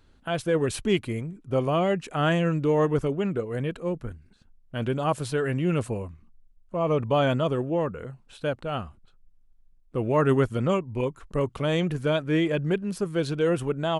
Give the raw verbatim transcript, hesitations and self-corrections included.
As they were speaking, the large iron door with a window in it opened, and an officer in uniform, followed by another warder, stepped out. The warder with the notebook proclaimed that the admittance of visitors would now